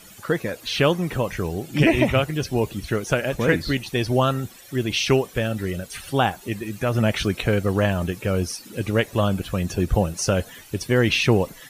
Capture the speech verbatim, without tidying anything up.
Cricket. Sheldon Cottrell, yeah. if I can just walk you through it. So at Please. Trent Bridge, there's one really short boundary and it's flat. It, it doesn't actually curve around. It goes a direct line between two points. So it's very short.